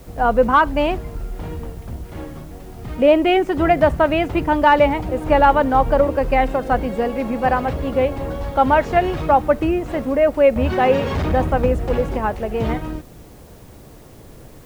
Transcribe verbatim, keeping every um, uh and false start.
विभाग ने लेन देन से जुड़े दस्तावेज भी खंगाले हैं। इसके अलावा नौ करोड़ का कैश और साथ ही ज्वेलरी भी बरामद की गई। कमर्शियल प्रॉपर्टी से जुड़े हुए भी कई दस्तावेज पुलिस के हाथ लगे हैं।